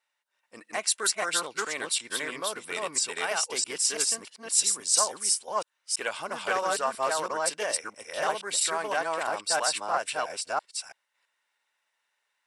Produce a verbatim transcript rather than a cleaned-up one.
An expert personal trainer keeps me motivated, so I stay consistent and see results. Get one hundred dollars off our order today at caliber strong dot com slash podcast.